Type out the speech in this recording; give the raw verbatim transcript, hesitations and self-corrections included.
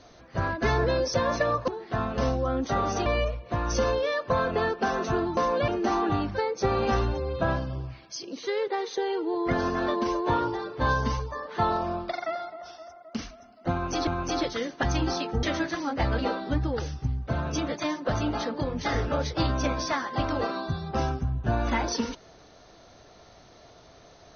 大人民小守护，不忘初心，企业获得帮助，努力努力奋进，新时代税务。精确精确执法精细，税收征管改革有温度，精准监管精诚共治，落实意见下力度，才行。